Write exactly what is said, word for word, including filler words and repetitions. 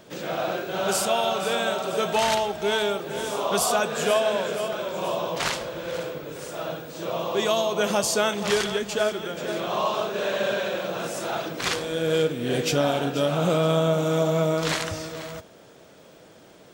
الصادق ذا باقر السجاد به یاد حسن گریه کرده گریه کرده